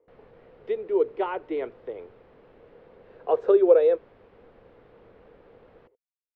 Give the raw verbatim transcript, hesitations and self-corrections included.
Didn't do a goddamn thing. I'll tell you what I am